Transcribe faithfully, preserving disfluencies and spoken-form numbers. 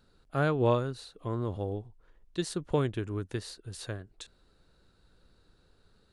I was, on the whole, disappointed with this ascent.